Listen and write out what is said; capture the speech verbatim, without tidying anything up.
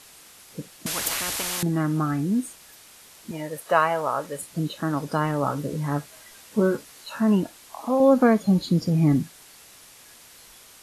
what's happening in their minds. You know, this dialogue, this internal dialogue that we have, we're turning all of our attention to Him.